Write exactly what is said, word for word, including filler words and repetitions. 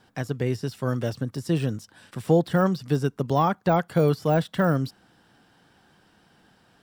as a basis for investment decisions. For full terms, visit theblock dot co slash terms.